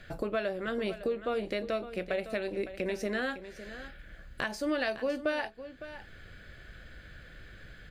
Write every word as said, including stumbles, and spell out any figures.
Culpa a los demás, me disculpo, intento que parezca que no hice nada, asumo la culpa